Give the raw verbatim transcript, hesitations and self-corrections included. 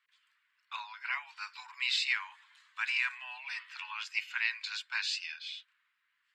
El grau de dormició varia molt entre les diferents espècies.